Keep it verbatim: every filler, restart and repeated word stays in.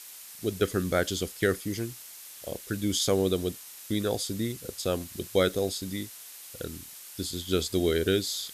with different batches of CareFusion. Uh, produce some of them with green L C D and some with white L C D, and this is just the way it is.